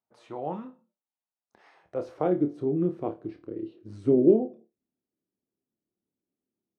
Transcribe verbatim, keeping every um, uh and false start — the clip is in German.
Das fallbezogene Fachgespräch. So